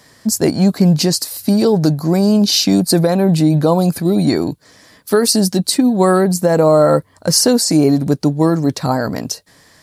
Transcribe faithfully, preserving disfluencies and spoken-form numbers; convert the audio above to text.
that you can just feel the green shoots of energy going through you, versus the two words that are associated with the word retirement.